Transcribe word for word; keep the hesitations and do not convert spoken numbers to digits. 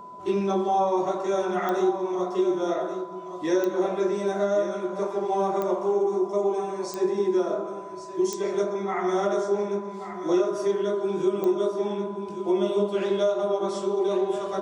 إن الله كان عليكم رقيبا. يا أيها الذين آمنوا اتقوا الله وقولوا قولا سديدا يصلح لكم أعمالكم ويغفر لكم ذنوبكم، ومن يطع الله ورسوله فقد